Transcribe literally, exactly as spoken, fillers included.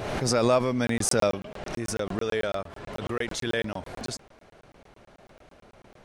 because I love him and he's a, he's a really uh, a great Chileno. Just